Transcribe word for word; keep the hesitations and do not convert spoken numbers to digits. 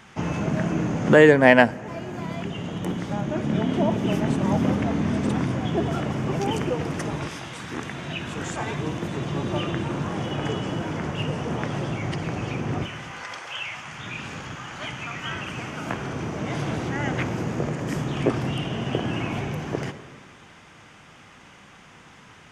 Đây đường này nè.